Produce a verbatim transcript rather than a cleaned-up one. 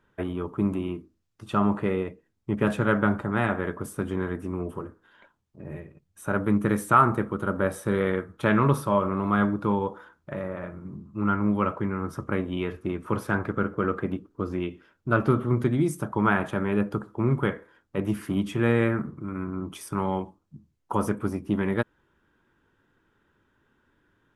io, quindi diciamo che mi piacerebbe anche a me avere questo genere di nuvole. Eh, sarebbe interessante, potrebbe essere, cioè non lo so, non ho mai avuto ehm, una nuvola, quindi non saprei dirti, forse anche per quello che dico così. Dal tuo punto di vista, com'è? Cioè, mi hai detto che comunque è difficile, mh, ci sono cose positive e negative.